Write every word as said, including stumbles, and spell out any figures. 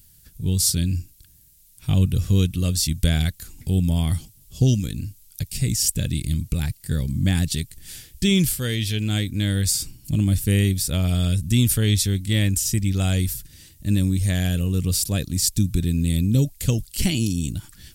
Wilson, How the Hood Loves You Back, Omar Holman, A Case Study in Black Girl Magic, Dean Fraser, Night Nurse, one of my faves, uh, Dean Fraser again, City Life, and then we had a little Slightly Stoopid in there, No Cocaine,